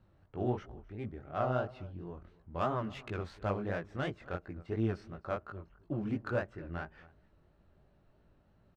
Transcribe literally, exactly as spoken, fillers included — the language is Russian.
картошку, перебирать ее, баночки расставлять. Знаете, как интересно, как увлекательно.